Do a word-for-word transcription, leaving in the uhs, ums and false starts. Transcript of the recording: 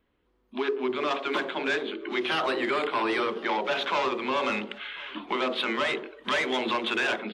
We're, we're going to have to make accommodations. We can't let you go, Collie. You're, you're our best caller at the moment. We've had some right, right ones on today, I can